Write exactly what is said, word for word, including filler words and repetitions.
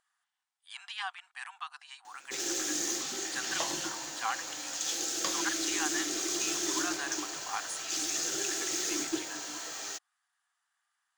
இந்தியாவின் பெரும்பகுதியை ஒருங்கிணைத்த பிறகு சந்திரகுப்தரும் சாணக்கியும் தொடர்ச்சியான முக்கிய பொருளாதார மற்றும் அரசியல் சீர்திருத்தங்களை நிறைவேற்றினர்.